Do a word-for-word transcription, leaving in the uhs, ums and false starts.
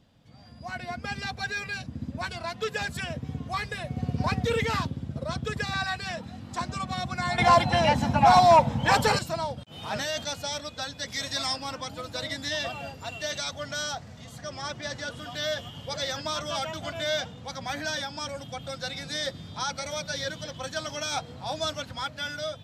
వాడి ఎమ్మెల్యే పదవిని వాడిని రద్దు చేసి వాడిని మంత్రిగా రద్దు చేయాలని చంద్రబాబు నాయుడు గారికి హెచ్చరిస్తున్నాం. అనేక సార్లు దళిత గిరిజనులు అవమానపరచడం జరిగింది. అంతేకాకుండా ఇసుక మాఫియా చేస్తుంటే ఒక ఎంఆర్ఓ అడ్డుకుంటే ఒక మహిళా ఎంఆర్ఓను కొట్టడం జరిగింది. ఆ తర్వాత ఎరుకుల ప్రజలను కూడా అవమానపరిచి మాట్లాడాడు.